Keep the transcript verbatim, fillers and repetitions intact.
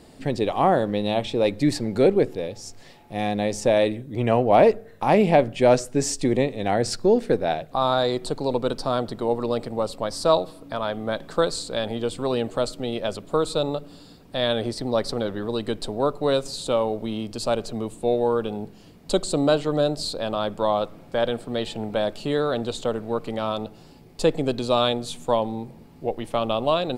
printed arm and actually like do some good with this. And I said, you know what? I have just the student in our school for that. I took a little bit of time to go over to Lincoln West myself, and I met Chris, and he just really impressed me as a person, and he seemed like someone that would be really good to work with, so we decided to move forward and took some measurements, and I brought that information back here and just started working on taking the designs from what we found online and